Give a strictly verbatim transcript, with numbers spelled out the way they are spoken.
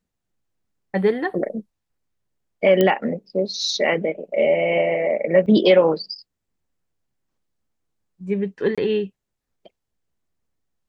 أدلة. آه لا، مش أدل. آه لافي إيروز. دي بتقول ايه؟